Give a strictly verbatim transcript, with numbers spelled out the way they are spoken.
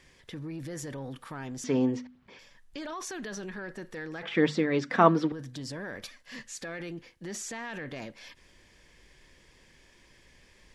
to revisit old crime scenes. It also doesn't hurt that their lecture series comes with dessert, starting this Saturday.